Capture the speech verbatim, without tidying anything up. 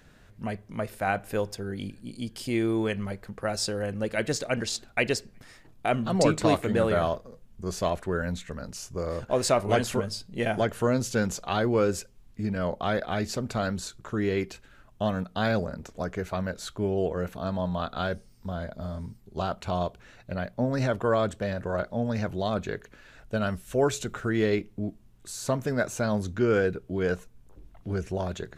my my FabFilter E- EQ and my compressor, and like I just understand. I just I'm, I'm more deeply familiar about the software instruments. The oh, the software like instruments. For, yeah. Like for instance, I was you know I I sometimes create on an island, like if I'm at school or if I'm on my I, my um, laptop and I only have GarageBand or I only have Logic, then I'm forced to create something that sounds good with with Logic.